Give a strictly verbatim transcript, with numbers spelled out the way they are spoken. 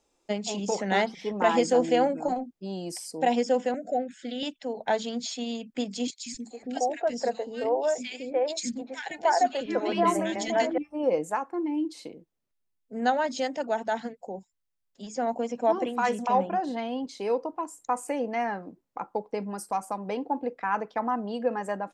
É isso, né, importante para demais, resolver um amiga. con para Isso. resolver um conflito, a gente pedir desculpas para Desculpas pra pessoa e pessoa e ser e ser e desculpar a desculpar a pessoa pessoa realmente, não realmente, né. adianta Exatamente. não adianta guardar rancor. Isso é uma coisa que eu Não, faz aprendi mal também. pra gente. Eu tô pass passei, né, há pouco tempo uma situação bem complicada, que é uma amiga, mas é da